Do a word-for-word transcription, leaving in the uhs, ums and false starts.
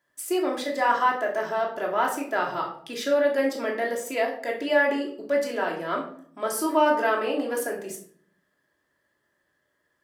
अस्य वंशजाः ततः प्रवासिताः किशोरगञ्ज् मण्डलस्य कटियाडि उपजिलायां मसुवा ग्रामे निवसन्ति स्म।